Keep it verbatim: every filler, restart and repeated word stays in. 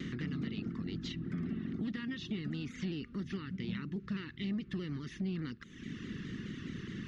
Dragana Marinković. U današnjoj emisiji Od zlata jabuka emitujemo snimak